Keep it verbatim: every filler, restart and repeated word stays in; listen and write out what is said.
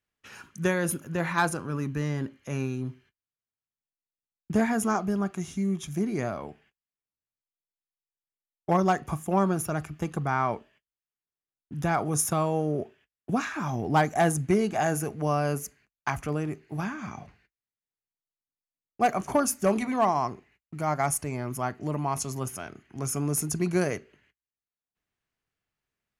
There's there hasn't really been a there has not been like a huge video or like performance that I can think about that was so wow, like as big as it was after Lady wow. Like, of course, don't get me wrong, Gaga stands, like, Little Monsters, listen. Listen, listen to me good.